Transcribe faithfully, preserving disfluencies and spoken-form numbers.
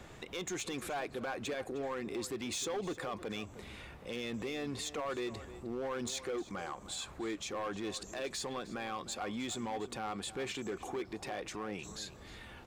The interesting fact about Jack Warren is that he sold the company and then started Warren Scope mounts, which are just excellent mounts. I use them all the time, especially their quick detach rings.